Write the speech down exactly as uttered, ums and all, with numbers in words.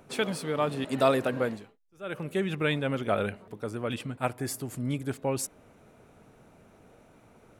Świetnie sobie radzi i dalej tak będzie. Cezary Honkiewicz, Brain Damage Gallery. Pokazywaliśmy artystów nigdy w Polsce.